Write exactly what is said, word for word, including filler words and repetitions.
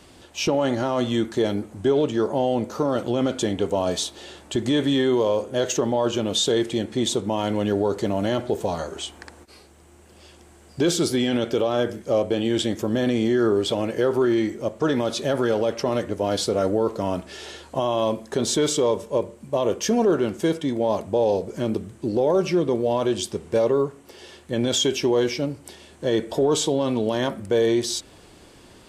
showing how you can build your own current limiting device to give you an extra margin of safety and peace of mind when you're working on amplifiers. This is the unit that I've uh, been using for many years on every, uh, pretty much every electronic device that I work on. Uh, consists of, of about a two hundred fifty watt bulb, and the larger the wattage the better in this situation. A porcelain lamp base,